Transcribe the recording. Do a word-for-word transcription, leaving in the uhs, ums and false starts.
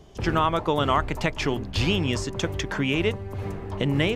astronomical and architectural genius it took to create it enabled